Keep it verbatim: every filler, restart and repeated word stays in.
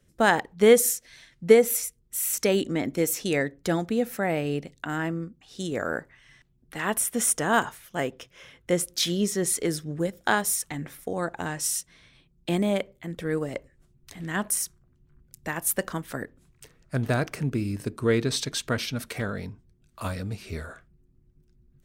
But this this statement, this here, don't be afraid, I'm here. That's the stuff. Like this Jesus is with us and for us, in it and through it. And that's that's the comfort. And that can be the greatest expression of caring. I am here.